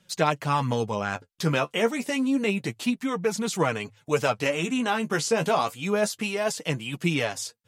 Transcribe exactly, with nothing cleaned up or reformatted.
dot com mobile app to mail everything you need to keep your business running with up to eighty-nine percent off U S P S and U P S.